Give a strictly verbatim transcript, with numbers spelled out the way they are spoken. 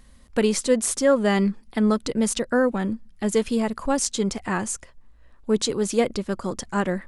But he stood still then and looked at Mister Irwin as if he had a question to ask, which it was yet difficult to utter.